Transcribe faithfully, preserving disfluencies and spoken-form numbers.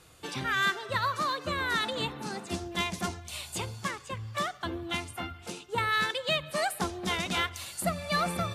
常有鸭梨子青儿送，恰大恰个蹦儿送，鸭梨子送儿俩，送哟送。